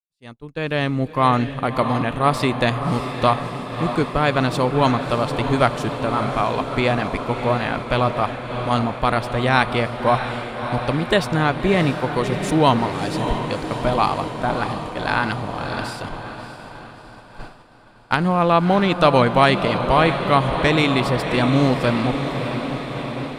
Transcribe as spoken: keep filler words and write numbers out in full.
Asiantuntijoiden mukaan aikamoinen rasite, mutta nykypäivänä se on huomattavasti hyväksyttävämpää olla pienempi kokoinen ja pelata maailman parasta jääkiekkoa. Mutta mites nämä pienikokoiset suomalaiset, jotka pelaavat tällä hetkellä N H L:ssä? N H L on monin tavoin vaikein paikka, pelillisesti ja muuten, mutta